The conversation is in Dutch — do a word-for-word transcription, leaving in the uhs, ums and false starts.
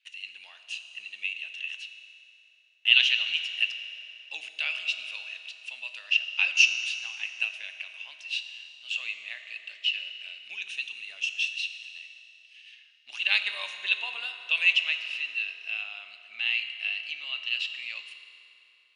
in de markt en in de media terecht. En als jij dan niet het overtuigingsniveau hebt van wat er als je uitzoomt nou eigenlijk daadwerkelijk aan de hand is, dan zal je merken dat je uh, het moeilijk vindt om de juiste beslissingen te nemen. Mocht je daar een keer over willen babbelen, dan weet je mij te vinden. Uh, mijn uh, e-mailadres kun je ook